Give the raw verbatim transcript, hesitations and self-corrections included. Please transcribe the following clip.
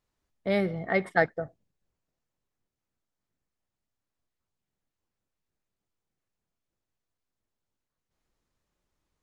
Eh, exacto.